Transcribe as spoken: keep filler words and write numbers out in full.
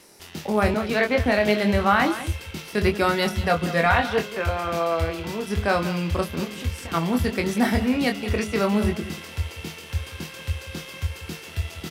Ой, ну «Европес», наверное, «Медленный вальс». Все-таки он меня всегда будоражит. И музыка просто, ну, вся музыка, не знаю, нет некрасивой музыки.